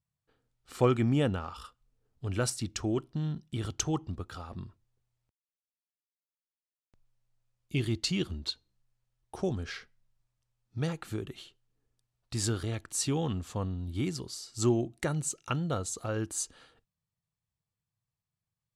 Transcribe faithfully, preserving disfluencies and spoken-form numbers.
Folge mir nach und lass die Toten ihre Toten begraben. Irritierend, komisch, merkwürdig. Diese Reaktion von Jesus, so ganz anders als